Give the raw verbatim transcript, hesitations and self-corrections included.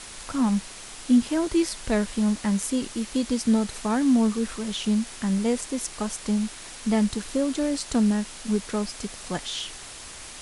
Come, inhale this perfume and see if it is not far more refreshing and less disgusting than to fill your stomach with roasted flesh.